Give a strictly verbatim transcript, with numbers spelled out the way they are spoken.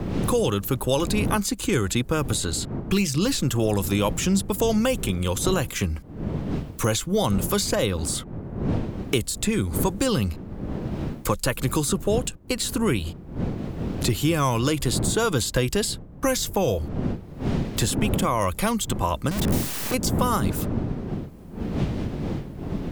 Corded for quality and security purposes. Please listen to all of the options before making your selection. Press one for sales. It's two for billing. For technical support, it's three. To hear our latest service status, press four. To speak to our accounts department, it's five.